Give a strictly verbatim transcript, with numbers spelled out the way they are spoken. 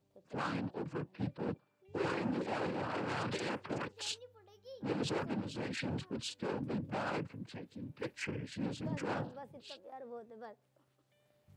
बस इतना प्यार बहुत है बस।